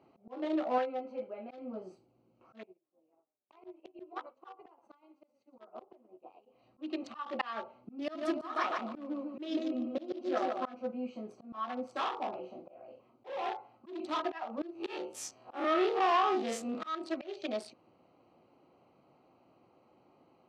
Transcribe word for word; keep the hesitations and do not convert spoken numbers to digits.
woman-oriented women was pretty clear. And if you want to talk about scientists who are openly gay, we can talk about Neil deGrasse, who made major contributions to modern star formation theory. Or we can talk about Ruth Hicks, a marine biologist and conservationist